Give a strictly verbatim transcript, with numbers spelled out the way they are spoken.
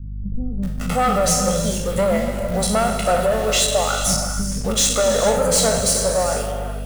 Progress in the heat within was marked by yellowish spots, which spread over the surface of the body.